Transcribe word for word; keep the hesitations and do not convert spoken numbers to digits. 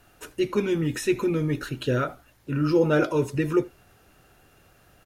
Economics Econometrica et le Journal of Development.